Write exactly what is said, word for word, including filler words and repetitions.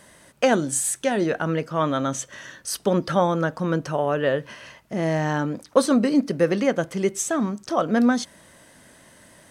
älskar ju amerikanernas spontana kommentarer. Eh, och som inte behöver leda till ett samtal. Men man